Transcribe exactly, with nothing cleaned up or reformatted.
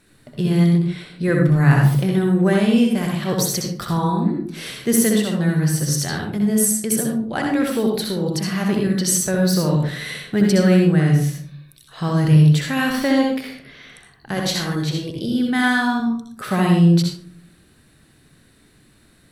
in your breath in a way that helps to calm the central nervous system. And this is a wonderful tool to have at your disposal when dealing with holiday traffic, a challenging email, crying